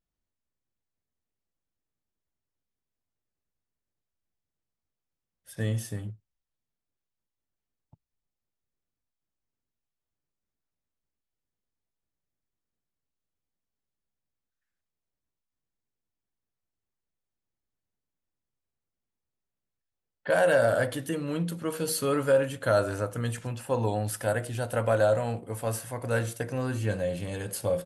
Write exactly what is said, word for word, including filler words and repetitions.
Sim, sim. Cara, aqui tem muito professor velho de casa, exatamente como tu falou, uns caras que já trabalharam, eu faço faculdade de tecnologia, né, engenharia de software.